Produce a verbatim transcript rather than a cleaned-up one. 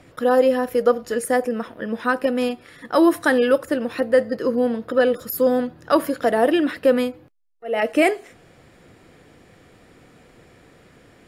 إقرارها في ضبط جلسات المحاكمة أو وفقا للوقت المحدد بدءه من قبل الخصوم أو في قرار المحكمة. ولكن